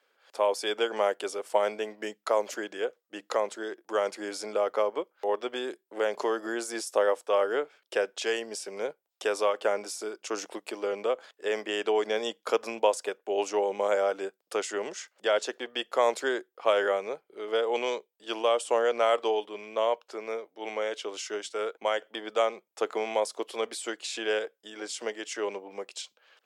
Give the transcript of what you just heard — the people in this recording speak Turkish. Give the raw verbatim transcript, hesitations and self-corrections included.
Tavsiye ederim herkese. Finding Big Country diye. Big Country Brent Reeves'in lakabı. Orada bir Vancouver Grizzlies taraftarı Cat James isimli. Keza kendisi çocukluk yıllarında N B A'de oynayan ilk kadın basketbolcu olma hayali taşıyormuş. Gerçek bir Big Country hayranı ve onu yıllar sonra nerede olduğunu, ne yaptığını bulmaya çalışıyor. İşte Mike Bibby'den takımın maskotuna bir sürü kişiyle iletişime geçiyor onu bulmak için.